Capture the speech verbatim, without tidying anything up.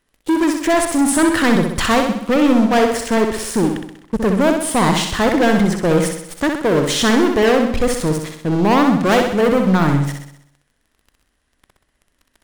He was dressed in some kind of tight gray and white striped suit, with a red sash tied around his waist, stuck full of shiny-barreled pistols and long, bright-bladed knives.